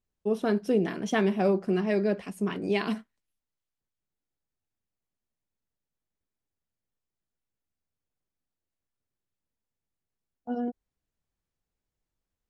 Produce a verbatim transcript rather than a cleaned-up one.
都算最难的，下面还有可能还有个塔斯马尼亚。嗯，